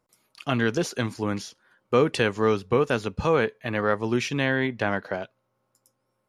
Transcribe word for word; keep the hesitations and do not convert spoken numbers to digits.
Under this influence, Botev rose both as a poet and a revolutionary democrat.